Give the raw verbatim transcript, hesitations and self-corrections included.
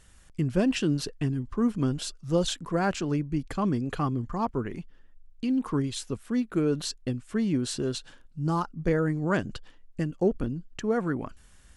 Inventions and improvements, thus gradually becoming common property, increase the free goods and free uses not bearing rent and open to everyone.